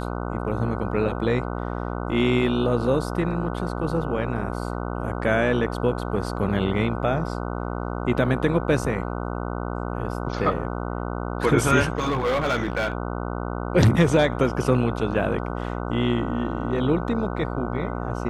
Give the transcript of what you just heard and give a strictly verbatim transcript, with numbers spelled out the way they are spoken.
y por eso me compré la Play. Y los dos tienen muchas cosas buenas. Acá el Xbox pues con el Game Pass. Y también tengo P C. Este... Por eso dejas sí. todos los huevos a la mitad. Exacto, es que son muchos ya. De que... y, y el último que jugué, así